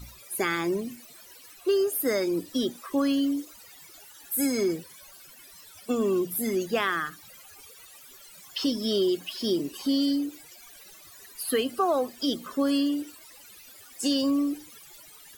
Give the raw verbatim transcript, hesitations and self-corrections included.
三理神一开，子五子也，辟以平天，随风一开，今